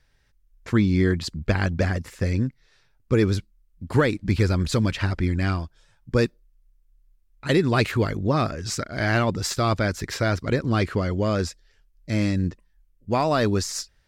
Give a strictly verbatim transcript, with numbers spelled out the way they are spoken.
three-year just bad, bad thing. But it was great because I'm so much happier now. But I didn't like who I was. I had all the stuff, I had success, but I didn't like who I was. And while I was